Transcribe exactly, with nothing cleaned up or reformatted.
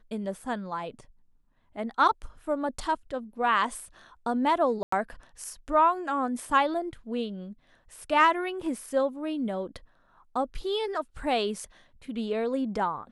in the sunlight. And up from a tuft of grass, a meadowlark sprung on silent wing, scattering his silvery note, a paean of praise to the early dawn.